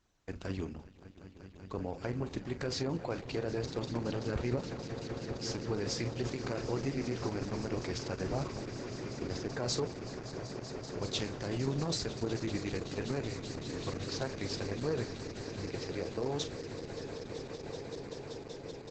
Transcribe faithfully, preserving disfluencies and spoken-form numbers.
treinta y uno. Como hay multiplicación, cualquiera de estos números de arriba se puede simplificar o dividir con el número que está debajo. En este caso, ochenta y uno se puede dividir entre nueve, de forma exacta y sale nueve, que sería dos